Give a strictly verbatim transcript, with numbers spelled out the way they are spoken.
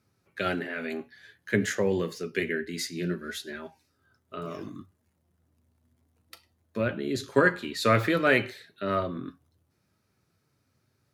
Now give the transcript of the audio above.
Gunn having control of the bigger D C universe now. Yeah. Um, but he's quirky, so I feel like um,